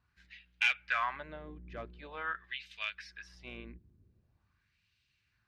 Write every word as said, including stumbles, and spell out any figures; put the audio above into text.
Abdominojugular reflux is seen